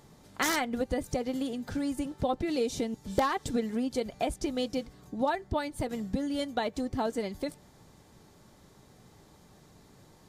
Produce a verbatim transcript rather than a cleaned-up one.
And with a steadily increasing population that will reach an estimated one point seven billion by two thousand fifty.